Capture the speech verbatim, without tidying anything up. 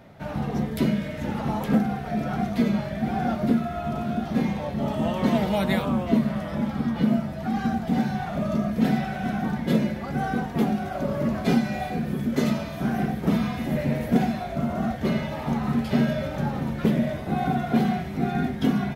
化掉。